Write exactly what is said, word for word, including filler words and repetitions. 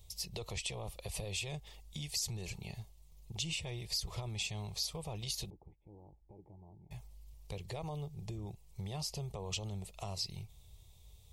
do kościoła w Efezie i w Smyrnie. Dzisiaj wsłuchamy się w słowa listu do kościoła w Pergamonie. Pergamon był miastem położonym w Azji.